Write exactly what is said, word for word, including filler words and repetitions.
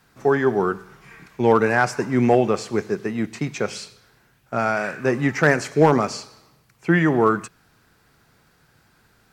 for your word, Lord, and ask that you mold us with it, that you teach us, uh, that you transform us through your word.